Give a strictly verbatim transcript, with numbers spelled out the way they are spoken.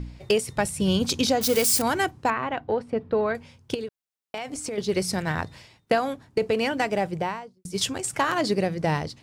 esse paciente e já direciona para o setor que ele deve ser direcionado. Então, dependendo da gravidade, existe uma escala de gravidade.